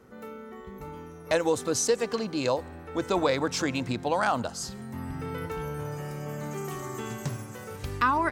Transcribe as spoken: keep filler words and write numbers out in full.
And it will specifically deal with the way we're treating people around us. Our